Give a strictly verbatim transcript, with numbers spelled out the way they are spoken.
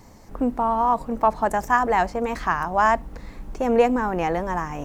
คุณปอคุณปอพอจะทราบแล้วใช่ไหมคะว่าที่เอ็มเรียกมาวันนี้เรื่องอะไร